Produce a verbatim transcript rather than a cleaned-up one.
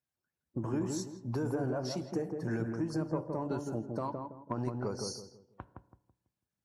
Bruce devint l'architecte le plus important de son temps en Écosse.